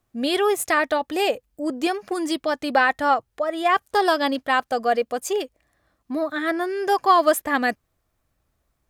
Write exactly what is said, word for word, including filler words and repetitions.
मेरो स्टार्टअपले उद्यम पुँजीपतिबाट पर्याप्त लगानी प्राप्त गरेपछि म आनन्दको अवस्थामा।